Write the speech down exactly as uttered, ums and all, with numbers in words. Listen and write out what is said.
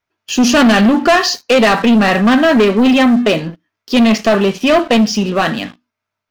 Susanna Lucas era prima hermana de William Penn, quien estableció Pensilvania.